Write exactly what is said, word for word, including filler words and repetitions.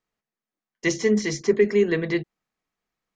Distance is typically limited